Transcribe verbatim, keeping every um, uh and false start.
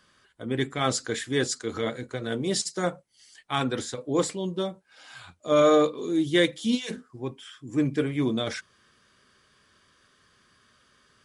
амерыканска-шведскага эканаміста Андерса Ослунда, які вот в інтерв'ю наш